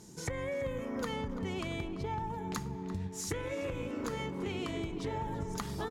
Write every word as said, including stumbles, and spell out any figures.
Sing with the angels, sing with the angels.